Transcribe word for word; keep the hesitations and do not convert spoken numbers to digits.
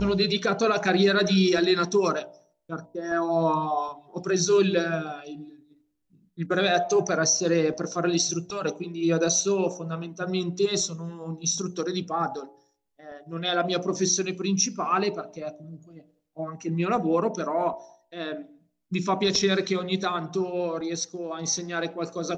sono dedicato alla carriera di allenatore, perché ho, ho preso il, il, il brevetto per, essere, per fare l'istruttore, quindi adesso fondamentalmente sono un istruttore di paddle. Eh, non è la mia professione principale, perché comunque ho anche il mio lavoro, però eh, mi fa piacere che ogni tanto riesco a insegnare qualcosa